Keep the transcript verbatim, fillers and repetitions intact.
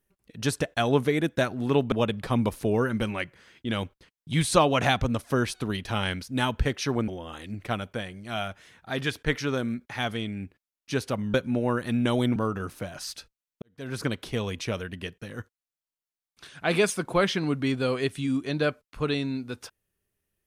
just to elevate it that little bit what had come before and been like, you know, you saw what happened the first three times. Now picture when the line kind of thing. Uh, I just picture them having just a bit more and knowing murder fest. Like they're just going to kill each other to get there. I guess the question would be, though, if you end up putting the t-